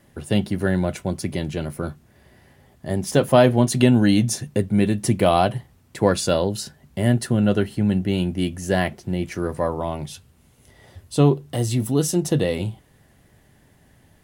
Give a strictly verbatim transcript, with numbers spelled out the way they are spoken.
Thank you very much once again, Jennifer. And step five once again reads, admitted to God, to ourselves, and to another human being the exact nature of our wrongs. So, as you've listened today,